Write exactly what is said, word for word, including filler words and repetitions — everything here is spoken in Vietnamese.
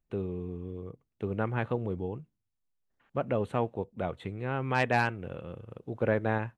từ từ năm hai không một bốn, bắt đầu sau cuộc đảo chính ờ, Maidan ở Ukraine.